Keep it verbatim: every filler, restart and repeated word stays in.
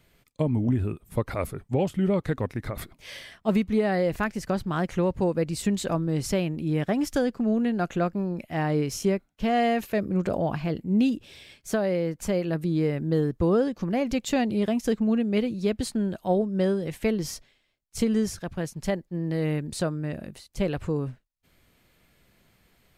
og mulighed for kaffe. Vores lyttere kan godt lide kaffe. Og vi bliver faktisk også meget klogere på, hvad de synes om sagen i Ringsted Kommune, når klokken er cirka fem minutter over halv ni. Så øh, taler vi med både kommunaldirektøren i Ringsted Kommune, Mette Jeppesen, og med fælles tillidsrepræsentanten, øh, som øh, taler på